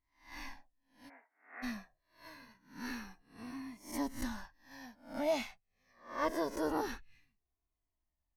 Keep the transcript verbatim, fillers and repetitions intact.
ちょっと俺あとその